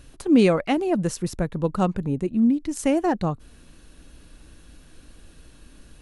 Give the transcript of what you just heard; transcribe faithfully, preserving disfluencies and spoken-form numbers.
to me or any of this respectable company that you need to say that, Doctor